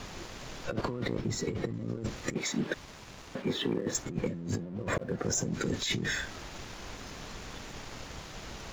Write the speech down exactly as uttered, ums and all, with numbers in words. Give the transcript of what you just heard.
A goal that is attainable takes it. It's realistic and reasonable for the person to achieve.